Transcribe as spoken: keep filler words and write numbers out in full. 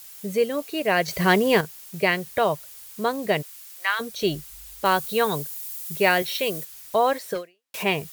जिलों की राजधानियाँ गैंगटॉक, मंगन, नामची, पाक्योंग, ग्यालशिंग और सोरेंग हैं।